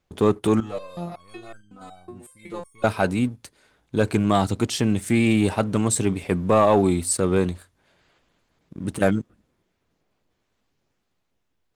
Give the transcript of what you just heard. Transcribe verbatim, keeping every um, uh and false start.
وتقعد تقول لعيالها انها مفيدة وفيها حديد، لكن ما اعتقدش ان في حد مصري بيحبها قوي السبانخ. بتعمل.